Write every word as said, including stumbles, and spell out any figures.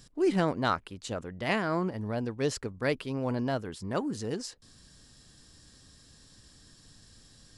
We don't knock each other down and run the risk of breaking one another's noses.